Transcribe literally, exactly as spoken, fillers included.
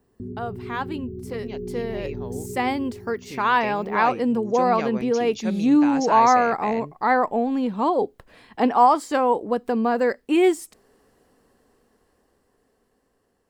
of having to to send her child out in the world and be like, you are our, our only hope. And also what the mother is